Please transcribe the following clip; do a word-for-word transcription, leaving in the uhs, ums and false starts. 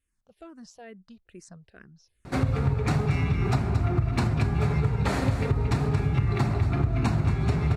The father sighed deeply sometimes.